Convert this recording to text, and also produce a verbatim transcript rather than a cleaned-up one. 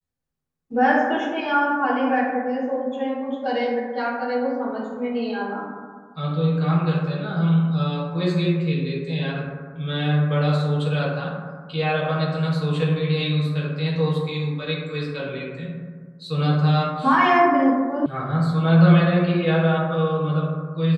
बस कुछ नहीं यार, खाली बैठे थे, सोच रहे हैं कुछ करें बट क्या करें वो समझ में नहीं आ रहा। हाँ, तो एक काम करते हैं ना, हम क्विज गेम खेल लेते हैं यार। मैं बड़ा सोच रहा था कि यार अपन इतना सोशल मीडिया यूज करते हैं तो उसके ऊपर एक क्विज कर लेते हैं। सुना था। हाँ यार बिल्कुल। हाँ हाँ, सुना था मैंने कि यार आप अ, मतलब क्विज